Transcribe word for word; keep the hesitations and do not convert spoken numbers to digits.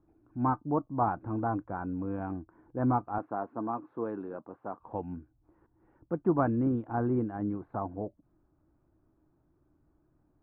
มักบทบาททางด้านการเมืองและมักอาสาสมัครช่วยเหลือประชาคมปัจจุบันนี้อาลีนอายุยี่สิบหก